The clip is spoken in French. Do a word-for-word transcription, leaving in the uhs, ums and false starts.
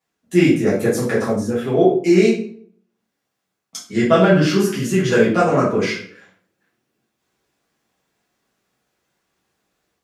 T était à quatre cent quatre-vingt-dix-neuf euros et il y avait pas mal de choses qui faisaient que je n'avais pas dans la poche.